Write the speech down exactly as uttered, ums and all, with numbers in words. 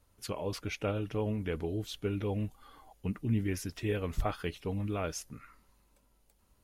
zur Ausgestaltung der Berufsbildung und universitären Fachrichtungen leisten.